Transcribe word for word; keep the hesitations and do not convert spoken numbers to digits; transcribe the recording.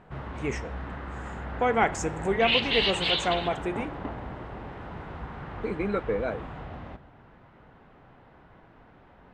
diciotto. Poi Max, vogliamo dire cosa facciamo martedì? Sì, dillo te, dai.